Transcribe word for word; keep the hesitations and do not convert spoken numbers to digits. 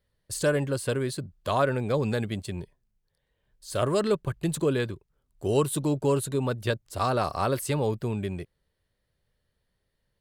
రెస్టారెంట్లో సర్వీస్ దారుణంగా ఉందనిపించింది. సర్వర్లు పట్టించుకోలేదు, కోర్సుకు కోర్సుకు మధ్య చాలా ఆలస్యం అవుతూ ఉండింది.